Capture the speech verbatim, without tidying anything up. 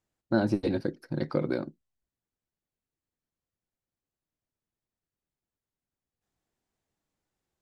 Ah, sí, en efecto, el acordeón.